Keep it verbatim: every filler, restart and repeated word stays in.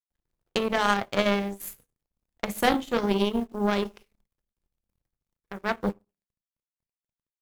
Ada is essentially like a replica.